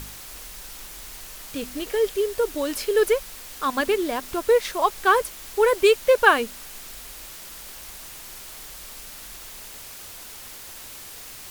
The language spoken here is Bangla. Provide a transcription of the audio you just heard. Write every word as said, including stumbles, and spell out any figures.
টেকনিক্যাল টিম তো বলছিল যে আমাদের ল্যাপটপের সব কাজ ওরা দেখতে পায়।